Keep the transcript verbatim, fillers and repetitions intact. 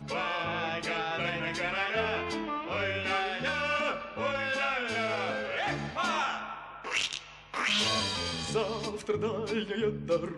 Завтра дальняя дорога